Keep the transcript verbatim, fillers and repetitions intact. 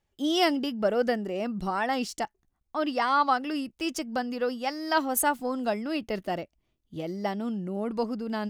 ಈ ಅಂಗ್ಡಿಗ್ ಬರೋದಂದ್ರೆ ಭಾಳ ಇಷ್ಟ. ಅವ್ರು ಯಾವಾಗ್ಲೂ ಇತ್ತೀಚಿಗ್ ಬಂದಿರೋ ಎಲ್ಲಾ ಹೊಸಾ ಫೋನ್‌ಗಳ್ನೂ ಇಟ್ಟಿರ್ತಾರೆ, ಎಲ್ಲನೂ ನೋಡ್ಬಹುದು ನಾನ್.